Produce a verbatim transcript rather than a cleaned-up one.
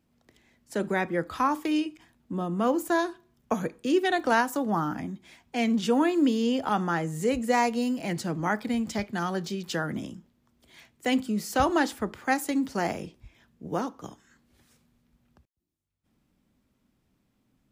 So grab your coffee, mimosa, or even a glass of wine and join me on my zigzagging into marketing technology journey. Thank you so much for pressing play. Welcome.